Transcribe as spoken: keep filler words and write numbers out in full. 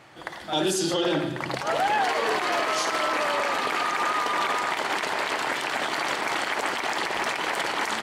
Uh, this is for them.